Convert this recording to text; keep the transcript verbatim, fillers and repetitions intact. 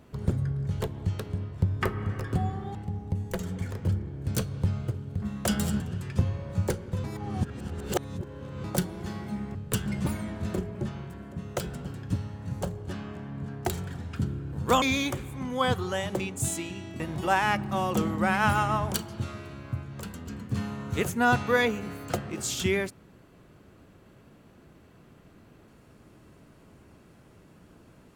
Running from where the land meets sea and black all around. It's not brave, it's sheer.